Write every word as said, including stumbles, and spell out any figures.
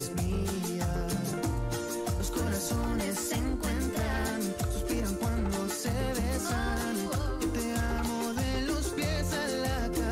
mía. Los corazones se encuentran, suspiran cuando se besan. Yo te amo de los pies a la cabeza.